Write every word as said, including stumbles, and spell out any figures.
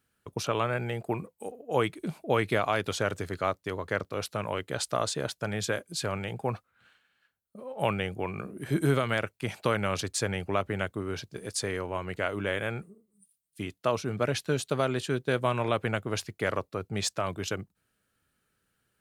joku sellainen niin kuin oikea aito sertifikaatti, joka kertoo jostain oikeasta asiasta, niin se, se on, niin kuin, on niin kuin hy- hyvä merkki. Toinen on sitten se niin kuin läpinäkyvyys, että, että se ei ole vaan mikään yleinen viittaus ympäristöystävällisyyteen, vaan on läpinäkyvästi kerrottu, että mistä on kyse,